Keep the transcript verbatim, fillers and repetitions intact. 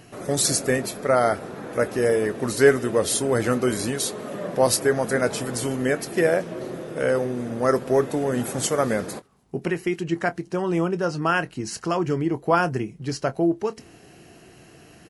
consistente para para que o Cruzeiro do Iguaçu, a região de Dois Vinhos, possa ter uma alternativa de desenvolvimento que é, é um aeroporto em funcionamento. O prefeito de Capitão Leônidas Marques, Claudio Miro Quadri, destacou o potencial